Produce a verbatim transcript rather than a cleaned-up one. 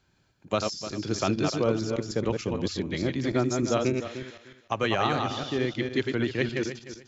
Was, was interessant ist, weil es gibt ja doch schon ein bisschen länger, diese ganzen Sachen. Aber ja, ich äh, gebe dir völlig recht,